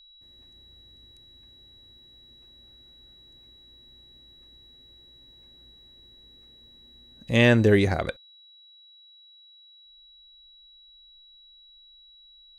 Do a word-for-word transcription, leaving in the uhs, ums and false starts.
And there you have it.